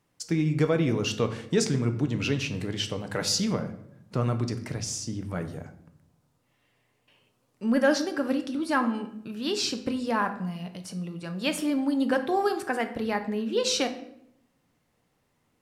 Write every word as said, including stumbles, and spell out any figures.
Ты и говорила, что если мы будем женщине говорить, что она красивая, то она будет красивая. Мы должны говорить людям вещи приятные этим людям. Если мы не готовы им сказать приятные вещи,